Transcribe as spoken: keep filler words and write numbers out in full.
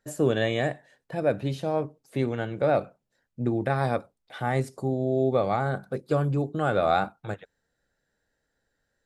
ศูนย์อะไรเงี้ยถ้าแบบพี่ชอบฟิลนั้นก็แบบดูได้ครับไฮสคูลแบบว่าเอ้ยย้อนยุคหน่อยแบบว่าหมายถึง